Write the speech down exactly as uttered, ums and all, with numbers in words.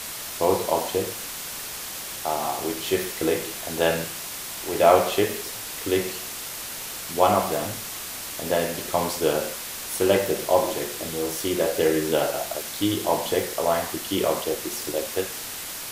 both objects uh, with shift click, and then without shift click one of them, and then it becomes the selected object, and you'll see that there is a, a key object, align to key object is selected,